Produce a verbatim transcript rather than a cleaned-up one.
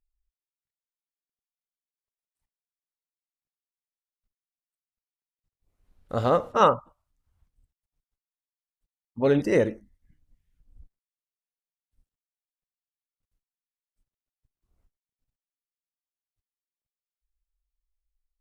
Ah, ah, volentieri.